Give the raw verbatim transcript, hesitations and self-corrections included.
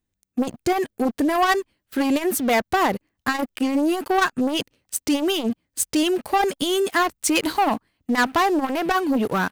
ᱢᱤᱫᱴᱟᱝ ᱩᱛᱱᱟᱹᱣᱟᱱ ᱯᱷᱨᱤᱞᱮᱱᱥ ᱵᱮᱯᱟᱨ ᱟᱨ ᱠᱤᱨᱤᱧᱤᱭᱟᱹ ᱠᱚᱣᱟᱜ ᱢᱤᱫ ᱥᱴᱤᱢᱤᱝ ᱴᱤᱢ ᱠᱷᱚᱱ ᱤᱧ ᱟᱨ ᱪᱮᱫ ᱦᱚᱸ ᱱᱟᱯᱟᱭ ᱢᱚᱱᱮ ᱵᱟᱝ ᱦᱩᱭᱩᱜᱼᱟ ᱾